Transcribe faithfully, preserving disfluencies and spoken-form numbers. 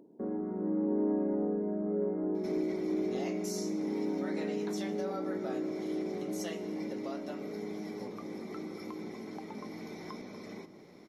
Next, we're gonna insert the rubber band inside the bottom hole.